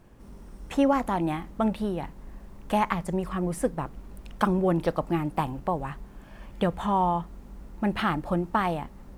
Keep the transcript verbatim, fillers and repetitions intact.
พี่ว่าตอนเนี้ยบางทีอ่ะแกอาจจะมีความรู้สึกแบบกังวลเกี่ยวกับงานแต่งเปล่าวะเดี๋ยวพอมันผ่านพ้นไปอ่ะ